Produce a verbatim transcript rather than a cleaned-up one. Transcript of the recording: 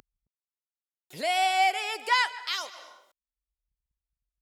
Let it go out.